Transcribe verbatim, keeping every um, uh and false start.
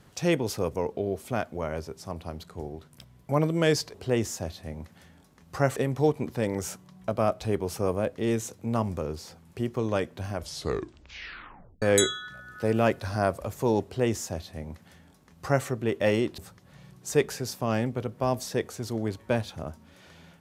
Table silver, or flatware as it's sometimes called. One of the most place-setting, important things about table silver is numbers. People like to have so. So they like to have a full place setting, preferably eight. Six is fine, but above six is always better.